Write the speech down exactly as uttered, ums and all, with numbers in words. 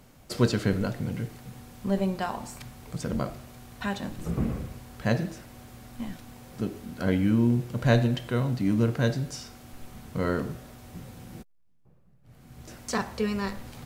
What's your favorite documentary? Living Dolls. What's that about? Pageants. Pageants? Yeah. The, are you a pageant girl? Do you go to pageants? Or... Stop doing that.